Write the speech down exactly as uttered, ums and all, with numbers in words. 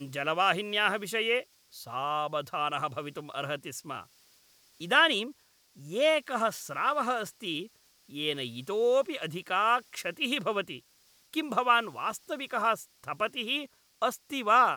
जलवाहिन्याः विषये सावधानः भवितुम् अर्हति स्म। इदानीं एकः स्रावः अस्ति येन इतोऽपि अधिका क्षतिः भवति। किं भवान् वास्तविकः स्थपतिः अस्ति वा?